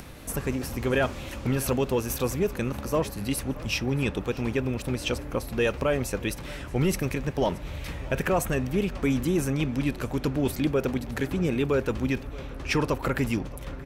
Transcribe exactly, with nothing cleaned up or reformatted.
Кстати говоря, у меня сработала здесь разведка, и она показала, что здесь вот ничего нету. Поэтому я думаю, что мы сейчас как раз туда и отправимся. То есть у меня есть конкретный план. Это красная дверь, по идее, за ней будет какой-то босс. Либо это будет графиня, либо это будет чертов крокодил.